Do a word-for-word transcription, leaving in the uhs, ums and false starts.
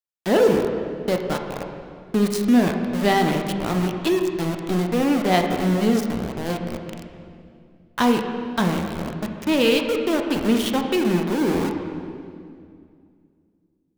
"Oh," said Buck, whose smirk vanished on the instant in a very bad amusement way. I, I'm afraid they'll think me shopping rude."